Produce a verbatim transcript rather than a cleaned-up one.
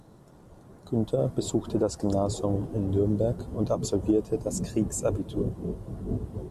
Günther besuchte das Gymnasium in Nürnberg und absolvierte das Kriegsabitur.